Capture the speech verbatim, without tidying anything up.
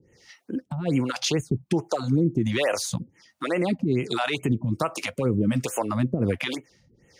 hai un accesso totalmente diverso. Non è neanche la rete di contatti, che poi ovviamente è fondamentale, perché lì